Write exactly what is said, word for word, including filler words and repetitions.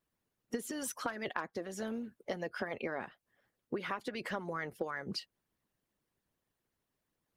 This is climate activism in the current era. We have to become more informed.